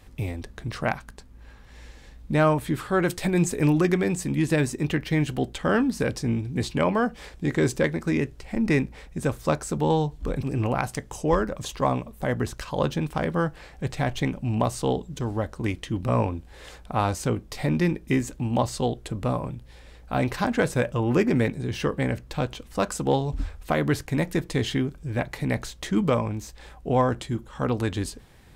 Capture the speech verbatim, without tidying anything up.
and contract. Now, if you've heard of tendons and ligaments and use them as interchangeable terms, that's a misnomer, because technically a tendon is a flexible but inelastic cord of strong fibrous collagen fiber attaching muscle directly to bone. Uh, so tendon is muscle to bone. Uh, in contrast, a ligament is a short band of touch, flexible, fibrous connective tissue that connects to bones or to cartilages.